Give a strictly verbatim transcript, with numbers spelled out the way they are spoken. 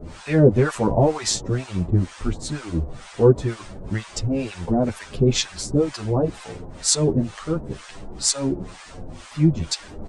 They are therefore always straining to pursue or to retain gratification so delightful, so imperfect, so fugitive.